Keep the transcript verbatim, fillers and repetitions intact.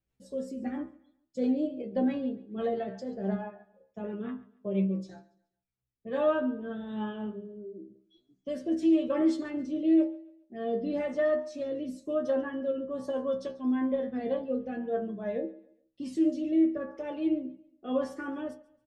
यसको सिद्धान्त चाहिँ नि एकदमै मलाई लाग्छ धरातलमा परेको छ। र त्यसपछि गणेश मानजीले दुई हजार छयालिसको जनआन्दोलनको सर्वोच्च कमान्डर भएर योगदान गर्नुभयो। किशुनजीले तत्कालीन अवस्थामा